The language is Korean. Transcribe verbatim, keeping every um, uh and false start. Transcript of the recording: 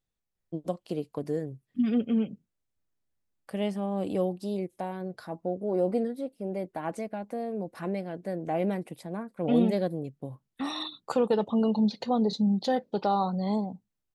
언덕길이 있거든. 응, 응, 응. 그래서 여기 일단 가보고, 여기는 솔직히 근데 낮에 가든 뭐 밤에 가든 날만 좋잖아? 그럼 언제 응. 가든 예뻐. 그러게, 나 방금 검색해봤는데 진짜 예쁘다, 안에.